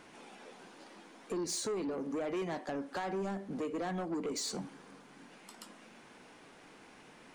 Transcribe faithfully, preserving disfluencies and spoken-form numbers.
El suelo de arena calcárea de grano grueso.